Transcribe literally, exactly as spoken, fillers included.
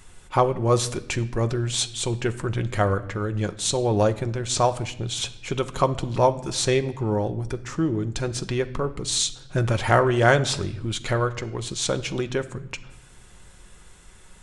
How it was that two brothers, so different in character and yet so alike in their selfishness, should have come to love the same girl with a true intensity of purpose, and that Harry Annesley, whose character was essentially different,